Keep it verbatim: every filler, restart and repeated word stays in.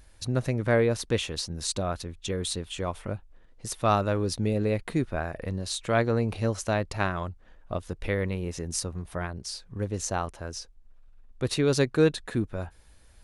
There's nothing very auspicious in the start of Joseph Joffre. His father was merely a cooper in a straggling hillside town of the Pyrenees in southern France, Rivesaltas. But he was a good cooper.